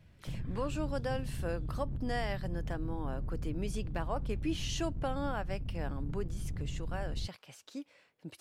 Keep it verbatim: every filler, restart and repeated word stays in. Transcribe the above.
Bonjour Rodolphe, Graupner notamment côté musique baroque et puis Chopin avec un beau disque Shura Cherkassky, une petite